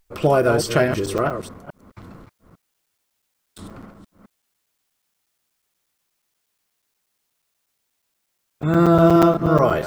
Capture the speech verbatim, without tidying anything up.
apply those changes, right? Uh, right.